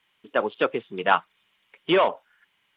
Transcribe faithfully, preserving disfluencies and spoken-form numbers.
있다고 지적했습니다. 이어